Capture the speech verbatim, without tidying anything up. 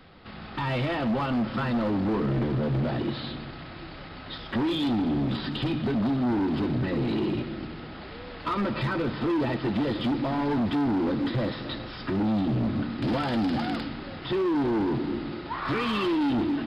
I have one final word of advice. Screams keep the ghouls at bay. On the count of three, I suggest you all do a test scream. One, two, three.